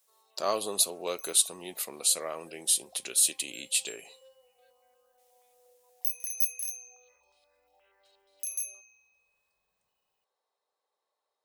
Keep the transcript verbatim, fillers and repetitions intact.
Thousands of workers commute from the surroundings into the city each day.